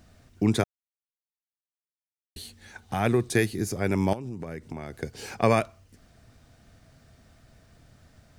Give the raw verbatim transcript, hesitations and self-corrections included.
Unter Alutech ist eine Mountainbike-Marke. Aber